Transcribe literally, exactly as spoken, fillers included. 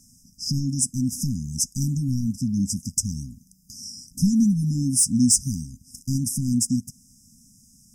shoulders and thighs and around the root of the tail. Combing removes loose hair and finds not